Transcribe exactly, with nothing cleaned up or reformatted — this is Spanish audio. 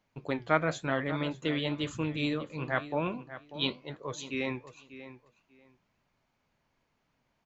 Se encuentra razonablemente bien difundido en Japón y en el Occidente.